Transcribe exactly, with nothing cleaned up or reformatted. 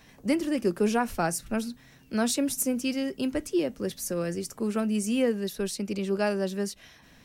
dentro daquilo que eu já faço, porque nós, nós temos de sentir empatia pelas pessoas. Isto que o João dizia, das pessoas se sentirem julgadas às vezes,